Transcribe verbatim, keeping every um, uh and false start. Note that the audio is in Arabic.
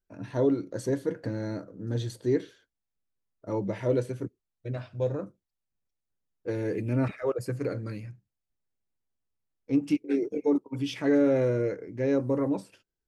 احاول اسافر كماجستير، او بحاول اسافر منح بره. آه، ان انا احاول اسافر المانيا. انت برضه مفيش حاجه جايه بره مصر؟